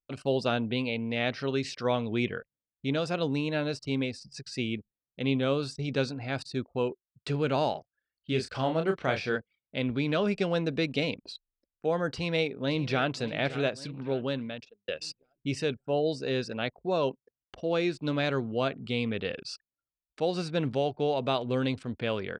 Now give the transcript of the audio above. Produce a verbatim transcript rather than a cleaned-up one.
falls on being a naturally strong leader. He knows how to lean on his teammates to succeed, and he knows he doesn't have to, quote, do it all. He is calm under pressure, and we know he can win the big games. Former teammate Lane Johnson, after that Super Bowl win, mentioned this. He said Foles is, and I quote, poised no matter what game it is. Foles has been vocal about learning from failure.